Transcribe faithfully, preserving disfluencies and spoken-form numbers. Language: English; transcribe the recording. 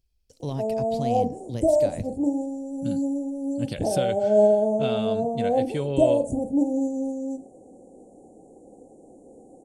like a plan. Let's go. Mm. Okay, so um, you know, if you're